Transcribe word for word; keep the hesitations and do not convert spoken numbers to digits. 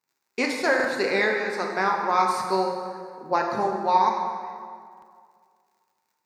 It serves the areas of Mount Roskill, Waikoloa,